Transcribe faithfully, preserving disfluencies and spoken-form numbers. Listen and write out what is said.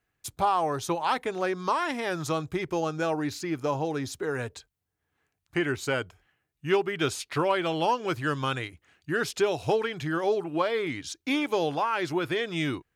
power so I can lay my hands on people and they'll receive the Holy Spirit. Peter said, "You'll be destroyed along with your money. You're still holding to your old ways. Evil lies within you.